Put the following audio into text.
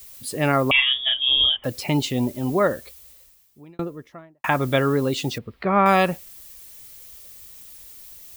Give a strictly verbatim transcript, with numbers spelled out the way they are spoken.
in our attention and work. We know that we're trying to have a better relationship with God.